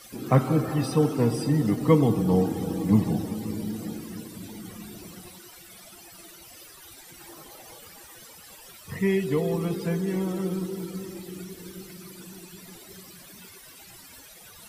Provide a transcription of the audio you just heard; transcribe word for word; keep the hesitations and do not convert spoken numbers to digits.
accomplissant ainsi le commandement nouveau. Prions le Seigneur.